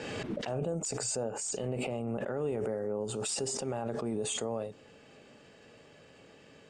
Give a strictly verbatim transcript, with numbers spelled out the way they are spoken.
Evidence exists indicating that earlier burials were systematically destroyed.